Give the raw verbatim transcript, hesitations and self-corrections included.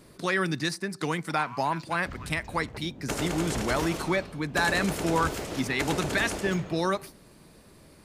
player in the distance going for that bomb plant, but can't quite peek because ZywOo's well equipped with that M four. He's able to best him. Borup